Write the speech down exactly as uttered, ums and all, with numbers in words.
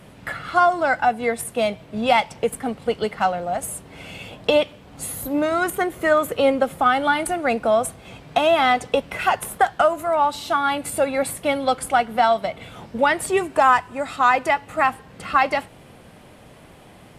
color of your skin, yet it's completely colorless. It smooths and fills in the fine lines and wrinkles, and it cuts the overall shine so your skin looks like velvet. Once you've got your high def pref, high def